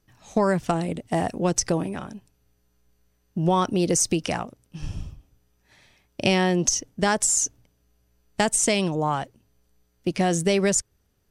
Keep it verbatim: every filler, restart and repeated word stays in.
horrified at what's going on, want me to speak out. And that's that's saying a lot, because they risk